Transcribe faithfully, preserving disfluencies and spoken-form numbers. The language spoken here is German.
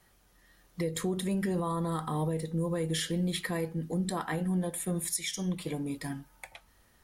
Der Totwinkelwarner arbeitet nur bei Geschwindigkeiten unter hundertfünfzig Stundenkilometern.